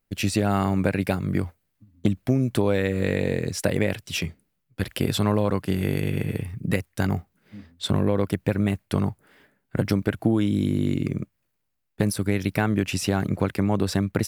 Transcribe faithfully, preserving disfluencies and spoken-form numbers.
che ci sia un bel ricambio. Il punto è sta ai vertici, perché sono loro che dettano, sono loro che permettono, ragion per cui penso che il ricambio ci sia in qualche modo sempre